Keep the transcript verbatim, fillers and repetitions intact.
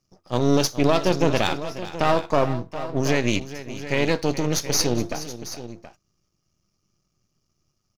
en les pilotes de drap, tal com us he dit, que era tota una especialitat.